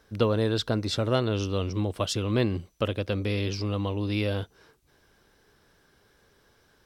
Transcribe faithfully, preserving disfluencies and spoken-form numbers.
d'havaneres, cant i sardanes? Doncs molt fàcilment, perquè també és una melodia